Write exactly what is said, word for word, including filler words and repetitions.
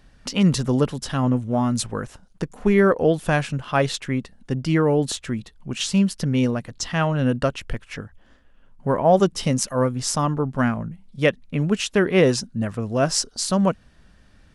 Into the little town of Wandsworth, the queer, old-fashioned high street, the dear old street, which seems to me like a town in a Dutch picture, where all the tints are of a somber brown, yet in which there is, nevertheless, so much